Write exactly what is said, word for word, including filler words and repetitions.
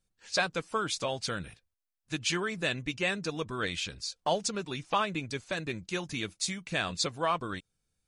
sat the first alternate. The jury then began deliberations, ultimately finding defendant guilty of two counts of robbery.